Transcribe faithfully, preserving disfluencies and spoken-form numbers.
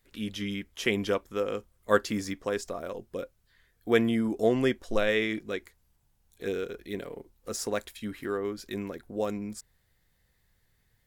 for example change up the Arteezy playstyle. But when you only play like uh, you know a select few heroes in like one